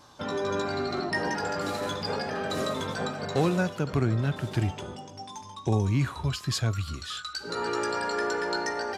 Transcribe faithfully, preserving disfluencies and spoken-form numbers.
Όλα τα πρωινά του Τρίτου. Ο ήχος της αυγής.